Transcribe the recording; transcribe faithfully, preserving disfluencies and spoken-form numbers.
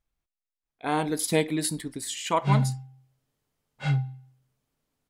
And let's take a listen to the short ones.